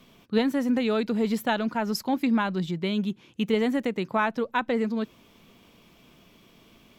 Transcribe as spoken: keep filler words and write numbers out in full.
duzentos e sessenta e oito registraram casos confirmados de dengue e trezentos e setenta e quatro apresentam notícias.